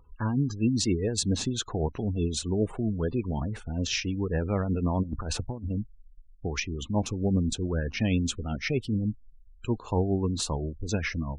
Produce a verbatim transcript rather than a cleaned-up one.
And these years Missus Caudle, his lawful wedded wife, as she would ever and anon impress upon him, for she was not a woman to wear chains without shaking them, took whole and sole possession of.